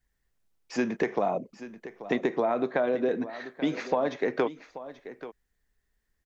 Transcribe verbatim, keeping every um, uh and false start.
Precisa de teclado. Precisa de teclado. Tem teclado, cara. Tem teclado, cara. Pink Floyd, então. Pink Floyd, então.